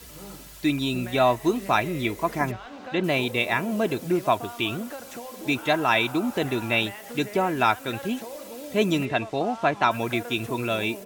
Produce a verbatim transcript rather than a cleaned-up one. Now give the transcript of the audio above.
Tuy nhiên do vướng phải nhiều khó khăn, đến nay đề án mới được đưa vào thực tiễn. Việc trả lại đúng tên đường này được cho là cần thiết. Thế nhưng thành phố phải tạo mọi điều kiện thuận lợi